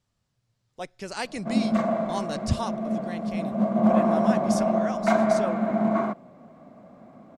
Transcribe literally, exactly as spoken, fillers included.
Like, because I can be on the top of the Grand Canyon, but in my mind be somewhere else. So